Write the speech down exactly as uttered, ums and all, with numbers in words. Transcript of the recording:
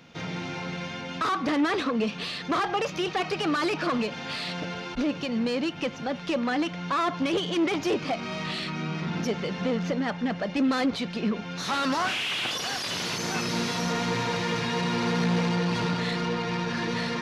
आप धनवान होंगे, बहुत बड़ी स्टील फैक्ट्री के मालिक होंगे, लेकिन मेरी किस्मत के मालिक आप नहीं, इंद्रजीत है, जिसे दिल से मैं अपना पति मान चुकी हूँ। खामोश।